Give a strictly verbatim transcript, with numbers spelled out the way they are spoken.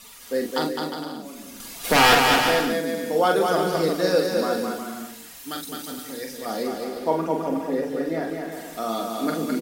เป็นอันอันกว่าเพราะว่าด้วยความที่เฮดเดอร์มันมันมันคอมเพรสไว้พอมันคอมเพรสไว้เนี่ยเอ่อมันถูก